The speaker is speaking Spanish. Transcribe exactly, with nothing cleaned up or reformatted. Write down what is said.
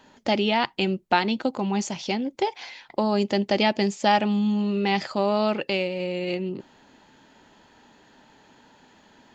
¿Estaría en pánico como esa gente o intentaría pensar mejor? eh,